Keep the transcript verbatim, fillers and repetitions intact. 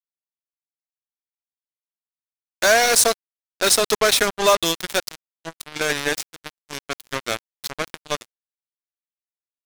É só, é só tu baixar o emulador, tu já tem um milhão de gente que não vai jogar. Só baixa o emulador.